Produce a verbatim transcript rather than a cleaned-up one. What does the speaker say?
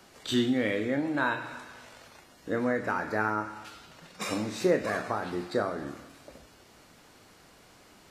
几原因呢？因为大家从现代化的教育